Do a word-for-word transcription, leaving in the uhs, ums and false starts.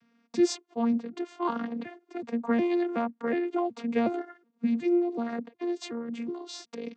Disappointed to find that the grain evaporated altogether, leaving the lead in its original state.